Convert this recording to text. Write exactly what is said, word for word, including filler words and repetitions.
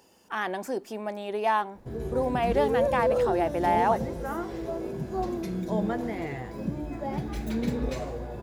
อ่านหนังสือพิมพ์วันนี้หรือยังรู้ไหมเรื่องนั้นกลายเป็นข่าวใหญ่ไปแล้วโอ้มันแน่